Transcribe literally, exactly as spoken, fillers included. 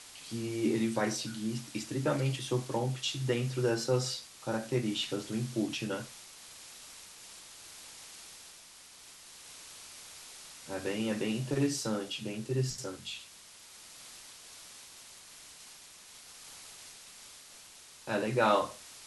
que ele vai seguir estritamente o seu prompt dentro dessas características do input, né? É bem, é bem interessante, bem interessante. É legal.